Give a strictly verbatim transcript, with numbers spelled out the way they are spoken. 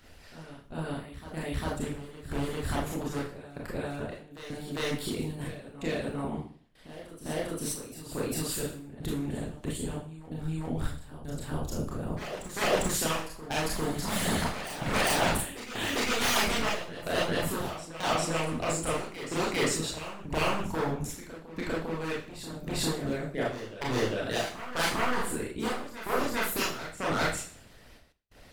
Uh, je, gaat, ja, je gaat dingen, je gaat bijvoorbeeld uh, uh, een weekje in een uh, en dan, uh, dat is wel iets, wel iets wat we doen, uh, dat je dan een nieuwe omgaat. Dat helpt ook wel. Als het zo uitkomt. Als het dan, als het dan druk is, dus baan komt, vind ik ook wel weer bijzonder. Ja, weer, ja. Maar gewoon het, ja, wordt het wel veel van arts.